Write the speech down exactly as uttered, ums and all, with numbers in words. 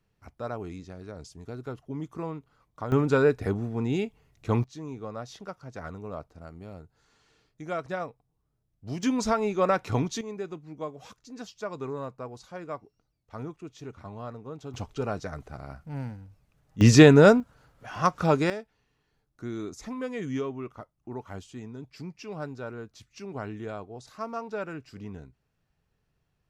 같다라고 얘기하지 않습니까? 그러니까 오미크론 감염자들 대부분이 경증이거나 심각하지 않은 걸로 나타나면, 그러니까 그냥 무증상이거나 경증인데도 불구하고 확진자 숫자가 늘어났다고 사회가 방역 조치를 강화하는 건 전 적절하지 않다. 음. 이제는 명확하게 그 생명의 위협으로 갈 수 있는 중증 환자를 집중 관리하고 사망자를 줄이는